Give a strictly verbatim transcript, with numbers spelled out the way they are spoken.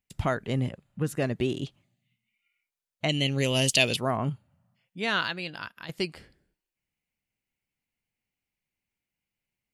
part in it was going to be. And then realized I was wrong. Yeah, I mean, I think